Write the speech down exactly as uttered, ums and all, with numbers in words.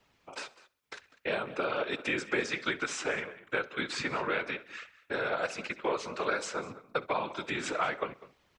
And uh, it is basically the same that we've seen already. Uh, I think it was on the lesson about this icon